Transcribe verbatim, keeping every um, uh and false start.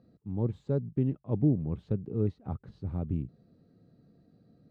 مرثد بن ابو مرثد ٲسۍ اکھ صحابی۔